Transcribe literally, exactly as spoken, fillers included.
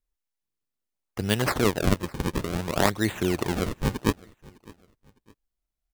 The Minister of Agriculture and Agri-Food is a